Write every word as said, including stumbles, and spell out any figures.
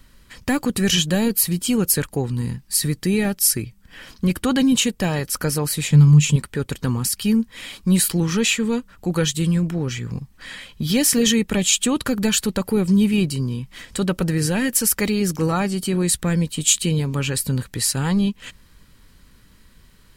Так утверждают светила церковные, святые отцы. «Никто да не читает, — сказал священномученик Петр Дамаскин, — не служащего к угождению Божьему. Если же и прочтет, когда что такое в неведении, то да подвязается скорее сгладить его из памяти чтения божественных писаний,